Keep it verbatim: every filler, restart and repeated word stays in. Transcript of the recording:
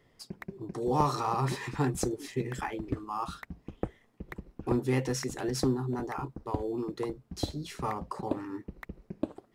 Bohrer, wenn man so viel reingemacht. Und werde das jetzt alles so nacheinander abbauen und dann tiefer kommen.